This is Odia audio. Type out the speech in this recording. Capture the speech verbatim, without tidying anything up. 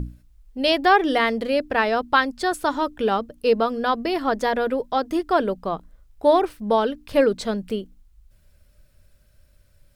ନେଦରଲ୍ୟାଣ୍ଡରେ ପ୍ରାୟ ପାଞ୍ଚଶହ କ୍ଲବ୍ ଏବଂ ନବେ ହଜାରରୁ ଅଧିକ ଲୋକ କୋର୍ଫବଲ୍ ଖେଳୁଛନ୍ତି ।